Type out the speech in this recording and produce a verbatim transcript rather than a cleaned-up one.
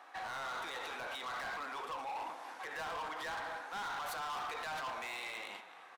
Ha, tu yang tu lelaki makan penduduk semua kedah berhujat. Ha, masa kedah Someh.